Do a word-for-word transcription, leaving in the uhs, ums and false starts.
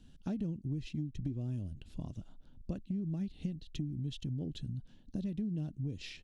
I don't wish you to be violent, father, but you might hint to Mister Moulton that I do not wish